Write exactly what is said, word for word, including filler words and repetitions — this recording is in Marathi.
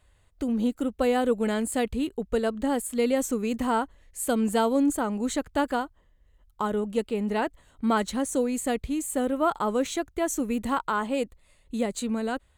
तुम्ही कृपया रुग्णांसाठी उपलब्ध असलेल्या सुविधा समजावून सांगू शकता का? आरोग्य केंद्रात माझ्या सोयीसाठी सर्व आवश्यक त्या सुविधा आहेत याची मला